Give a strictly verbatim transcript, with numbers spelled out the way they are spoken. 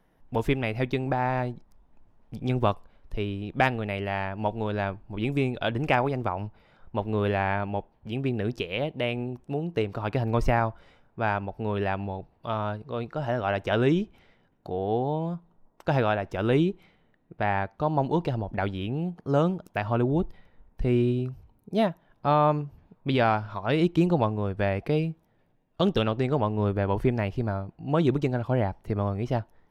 Bộ phim này theo chân ba nhân vật, thì ba người này là một người là một diễn viên ở đỉnh cao của danh vọng, một người là một diễn viên nữ trẻ đang muốn tìm cơ hội trở thành ngôi sao, và một người là một uh, có thể gọi là trợ lý của có thể gọi là trợ lý và có mong ước trở thành một đạo diễn lớn tại Hollywood. Thì nha, yeah, um, bây giờ hỏi ý kiến của mọi người về cái ấn tượng đầu tiên của mọi người về bộ phim này khi mà mới vừa bước chân ra khỏi rạp, thì mọi người nghĩ sao?